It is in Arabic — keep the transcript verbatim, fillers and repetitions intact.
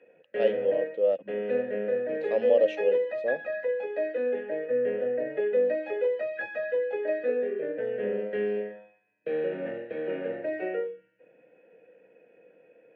أيوه، بتبقى متحمّرة شوية، صح؟ إمم.